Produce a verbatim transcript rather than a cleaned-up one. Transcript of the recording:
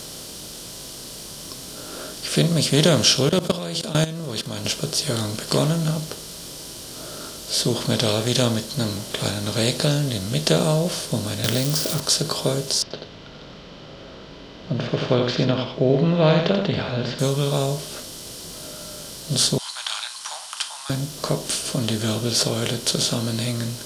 Ich finde mich wieder im Schulterbereich ein, wo ich meinen Spaziergang begonnen habe. Suche mir da wieder mit einem kleinen Räkeln die Mitte auf, wo meine Längsachse kreuzt. Und verfolge sie nach oben weiter, die Halswirbel rauf. Und suche mir da den Punkt, wo mein Kopf und die Wirbelsäule zusammenhängen.